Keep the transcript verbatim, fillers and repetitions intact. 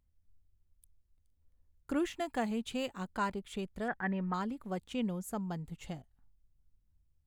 કૃષ્ણ કહે છે, આ કાર્યક્ષેત્ર અને માલિક વચ્ચેનો સંબંધ છે.